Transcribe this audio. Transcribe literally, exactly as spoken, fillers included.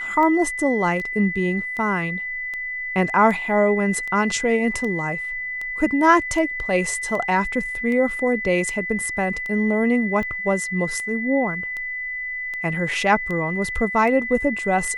harmless delight in being fine, and our heroine's entree into life could not take place till after three or four days had been spent in learning what was mostly worn, and her chaperone was provided with a dress